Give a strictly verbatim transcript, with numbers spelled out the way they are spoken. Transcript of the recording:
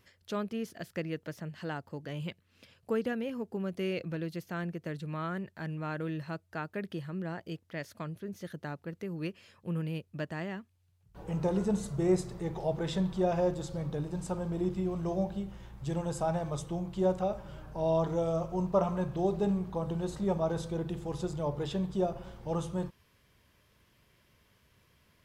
चौंतीस अस्करियत पसंद हलाक हो गए हैं। कोयटा में हुकूमत बलूचिस्तान के तर्जुमान अनवारुल हक काकड़ के हमरा एक प्रेस कॉन्फ्रेंस से खिताब करते हुए उन्होंने बताया, इंटेलिजेंस बेस्ड एक ऑपरेशन किया है जिसमें इंटेलिजेंस हमें मिली थी उन लोगों की जिन्होंने सानह मस्तूम किया था, और उन पर हमने दो दिन कॉन्टीन्यूसली हमारे सिक्योरिटी फोर्सेस ने ऑपरेशन किया और उसमें